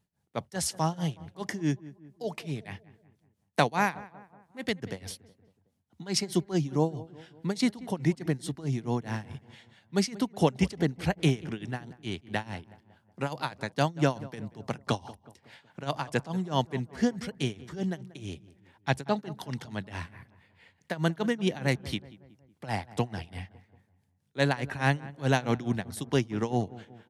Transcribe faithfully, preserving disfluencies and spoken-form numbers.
แบบ just fine ก็คือโอเคนะแต่ว่าไม่เป็น the best ไม่ใช่ซูเปอร์ฮีโร่ไม่ใช่ทุกคนที่จะเป็นซูเปอร์ฮีโร่ได้ไม่ใช่ทุกคนที่จะเป็นพระเอกหรือนางเอกได้เราอาจจะต้องยอมเป็นตัวประกอบเราอาจจะต้องยอมเป็นเพื่อนพระเอกเพื่อนนางเอกอาจจะต้องเป็นคนธรรมดาแต่มันก็ไม่มีอะไรผิดแปลกตรงไหนนะหลายๆครั้งเวลาเราดูหนังซูเปอร์ฮีโร่